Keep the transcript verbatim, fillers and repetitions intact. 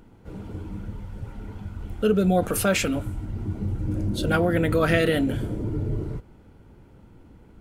A little bit more professional. So now we're going to go ahead and